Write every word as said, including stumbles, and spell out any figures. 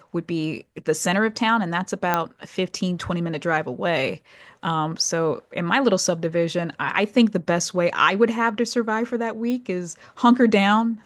would be the center of town, and that's about a fifteen, twenty minute drive away. Um, so in my little subdivision, I, I think the best way I would have to survive for that week is hunker down,